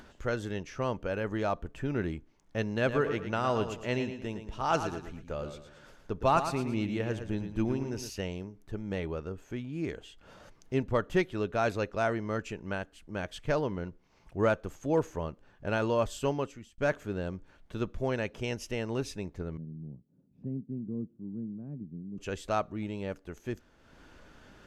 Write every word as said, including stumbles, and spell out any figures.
President Trump at every opportunity and never, never acknowledge anything, anything positive he does, the boxing media has been doing the same to Mayweather for years. In particular, guys like Larry Merchant and Max, Max Kellerman were at the forefront, and I lost so much respect for them to the point I can't stand listening to them anymore. Same thing goes for Ring Magazine, which I stopped reading after fifty.